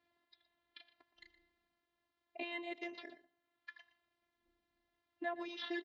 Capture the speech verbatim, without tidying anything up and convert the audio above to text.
And hit enter. Now we should